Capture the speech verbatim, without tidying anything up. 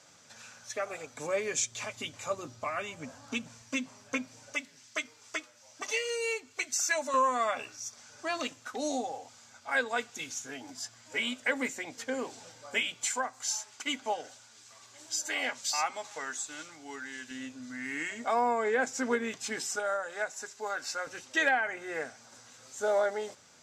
It's got like a grayish khaki colored body with big, big, big, big, big, big, big, big silver eyes. Really cool. I like these things. They eat everything too. They eat trucks, people, stamps. I'm a person. Would it eat me? Oh, yes, it would eat you, sir. Yes, it would. So just get out of here. So, I mean...